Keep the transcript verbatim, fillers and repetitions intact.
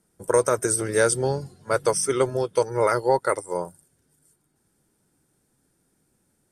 πρώτα τις δουλειές μου με το φίλο μου τον Λαγόκαρδο